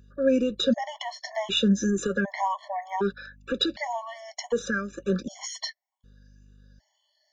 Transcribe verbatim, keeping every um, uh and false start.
operated to many destinations in Southern California, particularly to the south and east.